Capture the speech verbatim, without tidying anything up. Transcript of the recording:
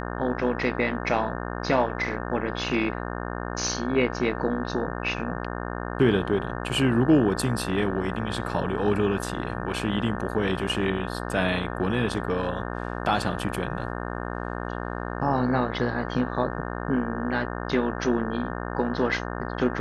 欧洲这边找教职或者去企业界工作，是吗？对的对的，就是如果我进企业，我一定是考虑欧洲的企业，我是一定不会就是在国内的这个大厂去卷的。哦，那我觉得还挺好的。嗯，那就祝你工作，就祝